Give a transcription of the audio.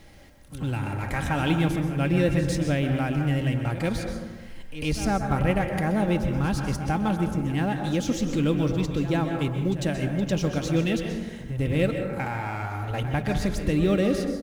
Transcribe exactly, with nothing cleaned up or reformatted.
la, la caja, la línea, la línea defensiva y la línea de linebackers, esa barrera cada vez más está más difuminada, y eso sí que lo hemos visto ya en, mucha, en muchas ocasiones, de ver a linebackers exteriores